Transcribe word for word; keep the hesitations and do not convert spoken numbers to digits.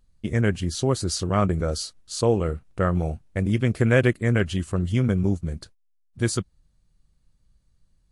The energy sources surrounding us, solar, thermal, and even kinetic energy from human movement. This